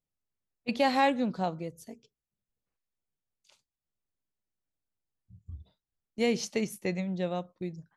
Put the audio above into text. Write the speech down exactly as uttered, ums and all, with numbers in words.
Peki ya her gün kavga etsek? Ya işte istediğim cevap buydu.